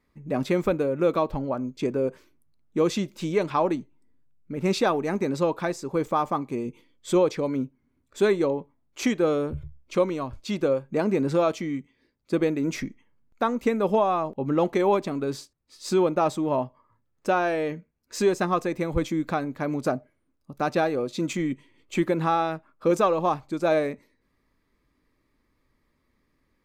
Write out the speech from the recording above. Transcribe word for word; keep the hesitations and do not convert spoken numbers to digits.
两千份的乐高童玩节的游戏体验好礼，每天下午两点的时候开始会发放给所有球迷，所以有去的球迷哦，记得两点的时候要去这边领取。当天的话，我们龙给我讲的斯文大叔哦，在四月三号这一天会去看开幕战，大家有兴趣去跟他合照的话，就在